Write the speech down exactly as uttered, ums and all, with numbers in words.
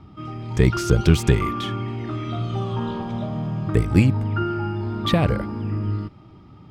takes center stage. They leap, chatter,